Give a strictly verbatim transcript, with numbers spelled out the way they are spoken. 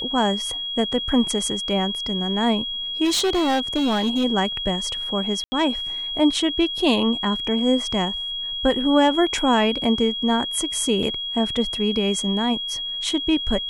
was that the princesses danced in the night, he should have the one he liked best for his wife, and should be king after his death. But whoever tried and did not succeed after three days and nights should be put